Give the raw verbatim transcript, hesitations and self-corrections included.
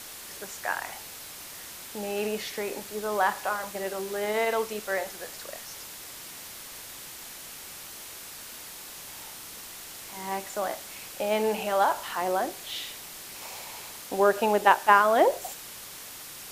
the sky. Maybe straighten through the left arm, get it a little deeper into this twist. Excellent. Inhale up, high lunge. Working with that balance.